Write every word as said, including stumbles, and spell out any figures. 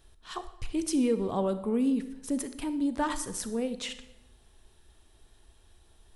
How pitiable our grief, since it can be thus assuaged!